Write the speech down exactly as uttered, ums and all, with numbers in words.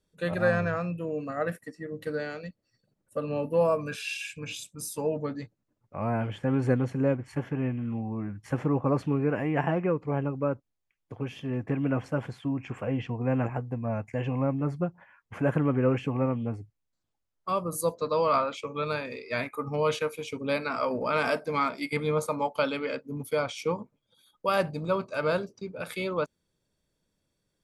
كده كده يعني اه. عنده معارف كتير وكده يعني. فالموضوع مش مش بالصعوبة دي. اه يعني مش نعمل زي الناس اللي هي بتسافر إنه- بتسافر وخلاص من غير اي حاجة، وتروح هناك بقى تخش ترمي نفسها في السوق وتشوف اي شغلانة لحد ما تلاقي شغلانة مناسبة، وفي الاخر ما بيلاقوش شغلانة مناسبة. اه بالظبط، ادور على شغلانة يعني يكون هو شاف لي شغلانة، او انا اقدم ع- يجيب لي مثلا موقع اللي بيقدموا فيه على الشغل، واقدم لو اتقبلت يبقى خير.